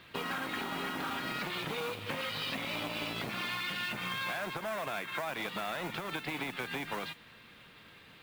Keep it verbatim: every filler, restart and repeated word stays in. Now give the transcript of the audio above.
And tomorrow night, Friday at nine, tune to T V fifty for a